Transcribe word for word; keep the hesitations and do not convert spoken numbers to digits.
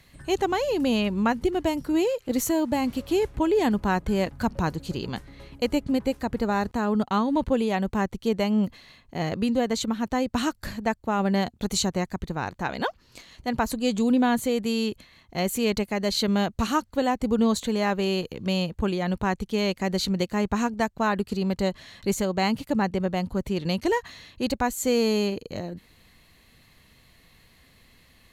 ඒ තමයි මේ මධ්‍යම බැංකුවේ රිසර්ව් බැංක් එකේ පොලි අනුපාතය කප්පාදු කිරීම. එතෙක් මෙතෙක් අපිට වාර්තා වුණු අවම පොලි අනුපාතිකයේ දැන් බිංදුව දශම හතයි පහක් දක්වා වන ප්‍රතිශතයක් අපිට වාර්තා වෙනවා. දැන් පසුගිය ජූනි මාසයේදී සියයට එක දශම පහක් වෙලා තිබුණු ඕස්ට්‍රේලියාවේ මේ පොලි අනුපාතිකය එක දශම දෙකයි පහක් දක්වා අඩු කිරීමට රිසර්ව් බැංක් එක මධ්‍යම බැංකුව තීරණය කළා. ඊට පස්සේ